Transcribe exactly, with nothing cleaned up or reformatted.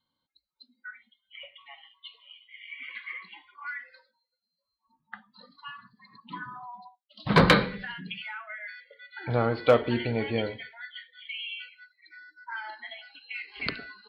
Now it stopped beeping again.